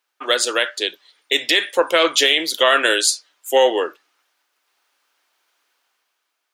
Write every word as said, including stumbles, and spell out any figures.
resurrected, it did propel James Garner's forward.